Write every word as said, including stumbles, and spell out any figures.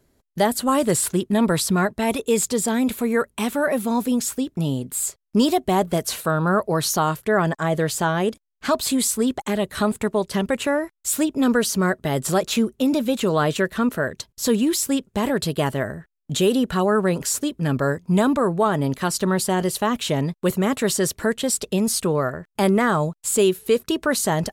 That's why the Sleep Number Smart Bed is designed for your ever-evolving sleep needs. Need a bed that's firmer or softer on either side? Helps you sleep at a comfortable temperature? Sleep Number Smart Beds let you individualize your comfort, so you sleep better together. J D Power ranks Sleep Number number one in customer satisfaction with mattresses purchased in-store. And now, save fifty percent